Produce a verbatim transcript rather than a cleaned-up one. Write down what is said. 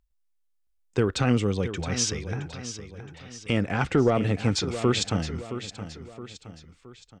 There were times where I was like, do I say that? And after Robin had cancer the first time,